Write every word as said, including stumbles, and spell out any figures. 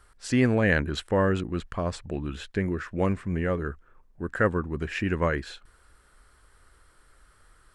Sea and land, as far as it was possible to distinguish one from the other, were covered with a sheet of ice.